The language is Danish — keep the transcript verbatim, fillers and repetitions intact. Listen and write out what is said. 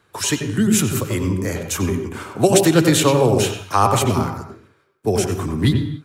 kunne se lyset for enden af tunnelen. Og hvor stiller det så vores arbejdsmarked, vores økonomi